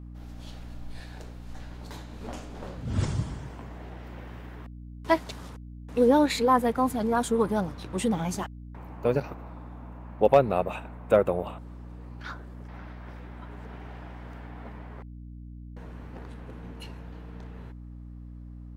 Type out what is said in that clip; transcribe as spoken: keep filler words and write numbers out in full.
哎，有钥匙落在刚才那家水果店了，我去拿一下。等下，我帮你拿吧，在这等我。好。